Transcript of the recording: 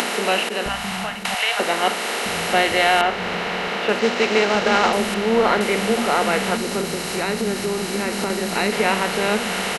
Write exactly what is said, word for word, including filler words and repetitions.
zum Beispiel, dann hast du voll die Probleme gehabt, weil der Statistiklehrer da auch nur an dem Buch gearbeitet hat. Du konntest die alte Version, die halt quasi das Altjahr hatte,